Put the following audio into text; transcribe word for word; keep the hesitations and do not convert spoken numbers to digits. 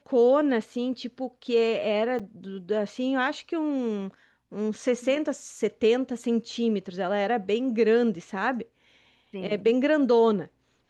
Cona, assim, tipo, que era, do- do- assim, eu acho que um, uns sessenta, setenta centímetros. Ela era bem grande, sabe? É Sim. bem grandona.